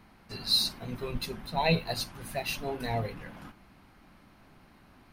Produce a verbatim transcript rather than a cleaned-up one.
I'm going to apply as professional narrator.